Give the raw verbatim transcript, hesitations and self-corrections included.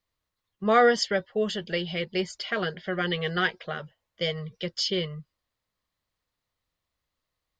Morris reportedly had less talent for running a nightclub than Gatien.